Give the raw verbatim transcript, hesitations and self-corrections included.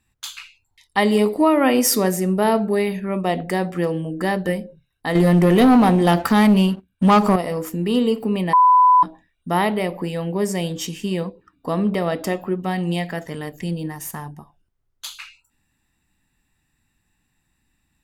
Aliyekuwa rais wa Zimbabwe Robert Gabriel Mugabe aliondolewa mamlakani mwaka wa elfu mbili kumi na saba baada ya kuiongoza nchi hiyo kwa muda wa takriban miaka thelathini na saba.